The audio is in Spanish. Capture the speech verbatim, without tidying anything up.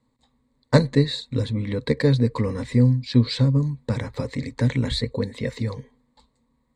Antes, las bibliotecas de clonación se usaban para facilitar la secuenciación.